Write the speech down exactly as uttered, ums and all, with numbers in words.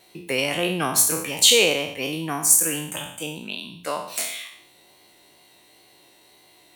per il nostro piacere, per il nostro intrattenimento.